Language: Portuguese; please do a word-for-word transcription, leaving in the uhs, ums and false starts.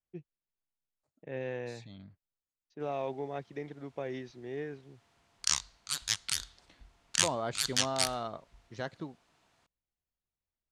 É, Sim. sei lá, alguma aqui dentro do país mesmo. Bom, eu acho que uma. Já que tu